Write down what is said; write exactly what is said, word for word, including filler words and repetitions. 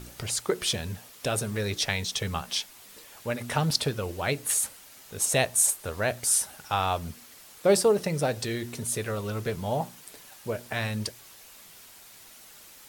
prescription doesn't really change too much. When it comes to the weights, the sets, the reps, um, those sort of things I do consider a little bit more. And